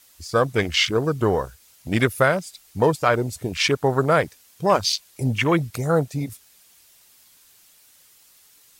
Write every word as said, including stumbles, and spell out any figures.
Something she'll adore. Need it fast? Most items can ship overnight. Plus, enjoy guaranteed